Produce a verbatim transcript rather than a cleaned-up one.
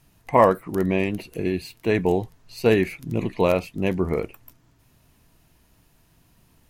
Park remains a stable, safe, middle-class neighborhood.